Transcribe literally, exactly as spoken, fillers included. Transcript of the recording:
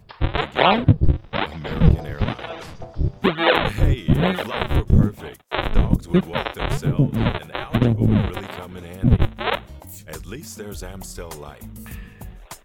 American Airlines. Hey, if life were perfect, dogs would walk themselves, and algebra would really come in handy. At least there's Amstel Light.